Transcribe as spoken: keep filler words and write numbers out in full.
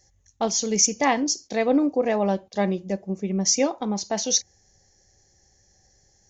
Els sol·licitants reben un correu electrònic de confirmació amb els passos